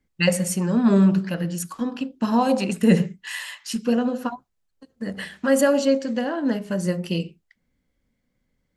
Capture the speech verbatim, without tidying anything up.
Cresce assim no mundo, que ela diz, como que pode? Tipo, ela não fala nada. Mas é o jeito dela, né? Fazer o quê?